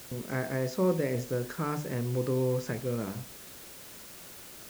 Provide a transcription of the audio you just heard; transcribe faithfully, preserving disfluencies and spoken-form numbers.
I I saw there is the cars and motorcycle lah